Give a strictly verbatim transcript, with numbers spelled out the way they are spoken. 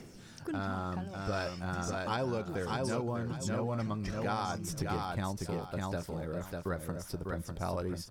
Um, but, uh, but I look, there is no one, no one among the gods to give counsel. That's definitely a ref- reference to the principalities.